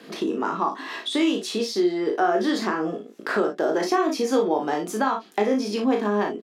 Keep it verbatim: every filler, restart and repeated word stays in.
题嘛哈，所以其实呃日常可得的，像其实我们知道癌症基金会它很